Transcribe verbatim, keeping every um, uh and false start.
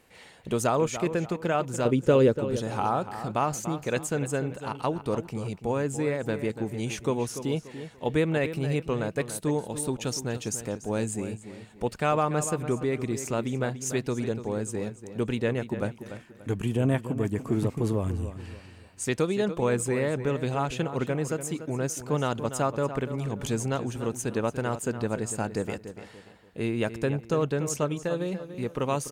Do záložky tentokrát zavítal Jakub Řehák, básník, recenzent a autor knihy Poezie ve věku vnějškovosti, objemné knihy plné textu o současné české poezii. Potkáváme se v době, kdy slavíme Světový den poezie. Dobrý den, Jakube. Dobrý den, Jakube, děkuji za pozvání. Světový den poezie byl vyhlášen organizací UNESCO na dvacátého prvního března už v roce devatenáct set devadesát devět. Jak tento den slavíte vy? Je pro vás